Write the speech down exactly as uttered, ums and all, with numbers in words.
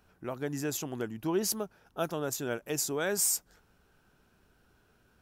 l'Organisation mondiale du tourisme, International S O S,